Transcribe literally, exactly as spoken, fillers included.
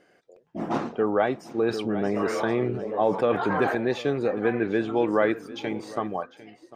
The rights list remained the same, although the definitions of individual rights changed somewhat.